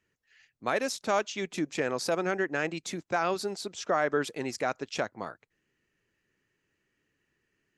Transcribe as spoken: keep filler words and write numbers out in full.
Midas Touch YouTube channel, seven hundred ninety-two thousand subscribers, and he's got the check mark.